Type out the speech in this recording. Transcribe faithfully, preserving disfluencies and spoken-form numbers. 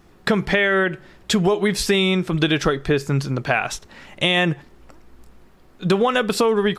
compared to what we've seen from the Detroit Pistons in the past. And the one episode we